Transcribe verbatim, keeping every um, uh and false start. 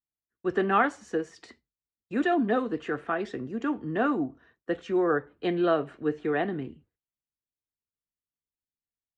With the narcissist, you don't know that you're fighting. You don't know that you're in love with your enemy.